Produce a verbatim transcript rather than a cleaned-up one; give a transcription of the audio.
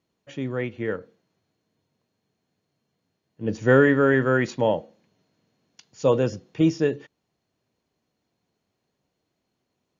actually right here. And it's very, very, very small. So this piece of